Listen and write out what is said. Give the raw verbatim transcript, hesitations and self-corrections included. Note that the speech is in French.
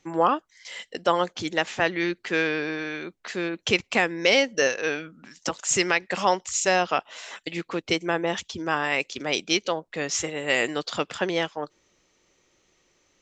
moi. Donc, il a fallu que, que quelqu'un m'aide. Euh, donc, c'est ma grande sœur du côté de ma mère qui m'a qui m'a aidée. Donc, euh, c'est notre première